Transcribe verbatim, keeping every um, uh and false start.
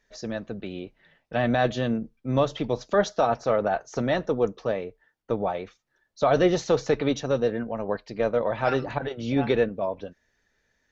Samantha Bee. And I imagine most people's first thoughts are that Samantha would play the wife. So are they just so sick of each other they didn't want to work together, or how did how did you yeah. get involved in it?